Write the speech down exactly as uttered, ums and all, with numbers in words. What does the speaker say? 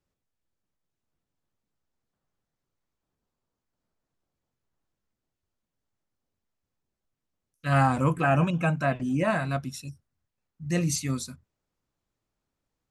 Claro, claro, me encantaría. La pizza es deliciosa.